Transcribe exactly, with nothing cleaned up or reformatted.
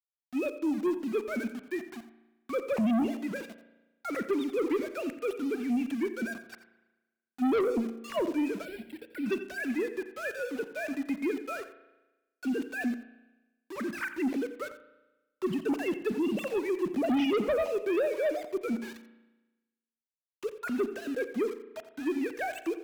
Understand that you